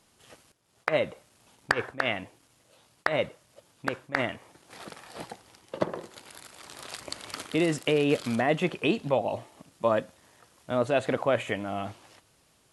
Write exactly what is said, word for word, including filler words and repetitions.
Ed McMahon. Ed McMahon. It is a Magic eight Ball, but uh, let's ask it a question. Uh,